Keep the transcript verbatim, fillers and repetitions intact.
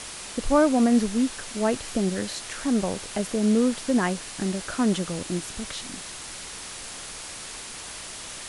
The poor woman's weak white fingers trembled as they moved the knife under conjugal inspection.